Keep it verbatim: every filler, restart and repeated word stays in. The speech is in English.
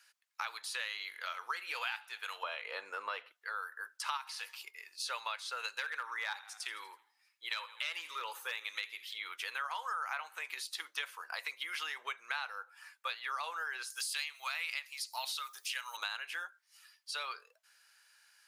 I would say, uh, radioactive in a way, and then like, or, or toxic so much so that they're going to react to, you know, any little thing and make it huge. And their owner, I don't think, is too different. I think usually it wouldn't matter, but your owner is the same way, and he's also the general manager. So